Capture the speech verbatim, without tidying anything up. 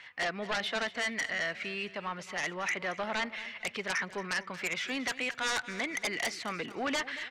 مباشرة في تمام الساعة الواحدة ظهرا. أكيد راح نكون معكم في عشرين دقيقة من الأسهم الأولى